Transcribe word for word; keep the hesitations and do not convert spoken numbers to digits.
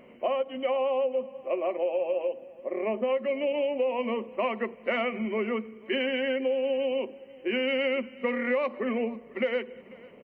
Поднялся Ларо, разогнул он согбенную спину и стряхнул с плеч